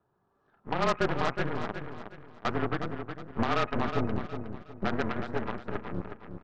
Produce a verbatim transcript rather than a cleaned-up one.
മാറാത്തൊരു മാറ്റങ്ങൾ അതിലുപരി മാറാത്ത മാറ്റം നല്ല മനസ്സിനെ